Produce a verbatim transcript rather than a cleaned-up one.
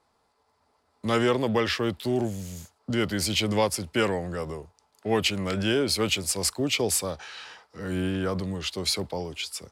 наверное, большой тур в две тысячи двадцать первом году. Очень надеюсь, очень соскучился. И я думаю, что все получится.